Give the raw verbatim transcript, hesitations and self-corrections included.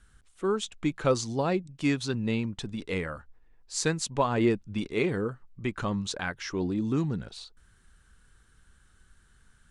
First, because light gives a name to the air, since by it the air becomes actually luminous.